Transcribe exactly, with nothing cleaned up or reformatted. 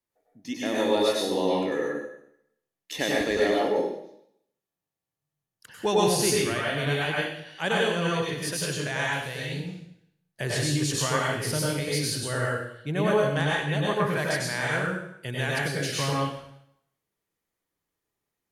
the M L S no longer can play that role? Well, we'll see, right? I mean, I, I don't know if it's such a bad thing as you described in some cases where, you know what, network effects matter, and that's going to trump